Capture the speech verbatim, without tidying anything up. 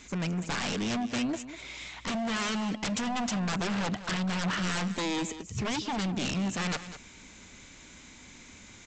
some anxiety and things. And then entering into motherhood, I now have these three human beings, and